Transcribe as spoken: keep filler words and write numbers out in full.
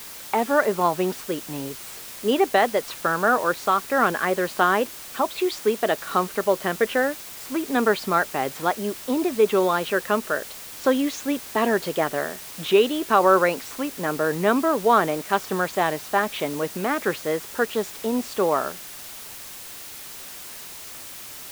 Ever-evolving sleep needs. Need a bed that's firmer or softer on either side? Helps you sleep at a comfortable temperature? Sleep Number smart beds let you individualize your comfort, so you sleep better together. J D Power ranks Sleep Number number one in customer satisfaction with mattresses purchased in-store.